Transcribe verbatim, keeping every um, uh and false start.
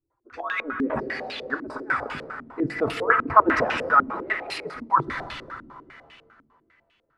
It's the free contest on N B C Sports.